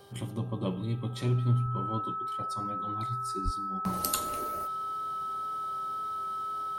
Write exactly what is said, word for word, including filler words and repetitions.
Prawdopodobnie, bo cierpię z powodu utraconego narcyzmu.